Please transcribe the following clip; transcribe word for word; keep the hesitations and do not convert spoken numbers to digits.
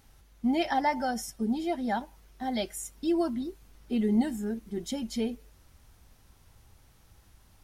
Né à Lagos au Nigeria, Alex Iwobi est le neveu de Jay Jay.